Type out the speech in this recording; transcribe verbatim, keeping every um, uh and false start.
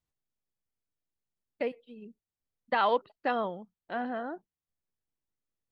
Entendi. Da opção. Aham.